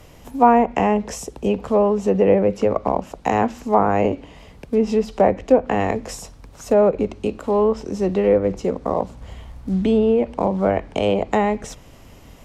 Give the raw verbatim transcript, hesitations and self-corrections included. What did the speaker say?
yx equals the derivative of fy with respect to x, so it equals the derivative of b over ax